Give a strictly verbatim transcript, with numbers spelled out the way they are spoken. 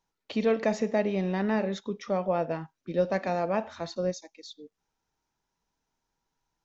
Kirol kazetarien lana arriskutsuagoa da, pilotakada bat jaso dezakezu.